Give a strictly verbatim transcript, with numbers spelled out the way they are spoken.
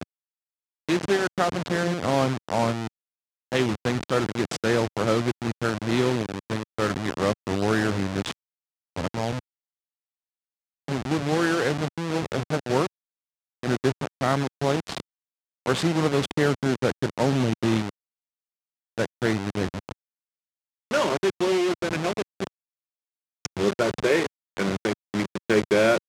is there a commentary on, on hey, when things started to get stale for Hogan, he turned heel, and when things started to get rough for Warrior, he missed time on? Would Warrior and the heel have worked in a different time and place? Or is he one of those characters that could only be that crazy big? No, I think Warrior would have been a helmet. Well, that day, and I think you can take that